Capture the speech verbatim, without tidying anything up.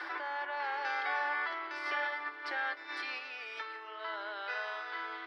antara senja